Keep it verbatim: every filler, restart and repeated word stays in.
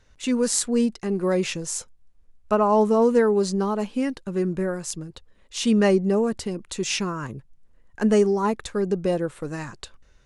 She was sweet and gracious, but although there was not a hint of embarrassment, she made no attempt to shine, and they liked her the better for that.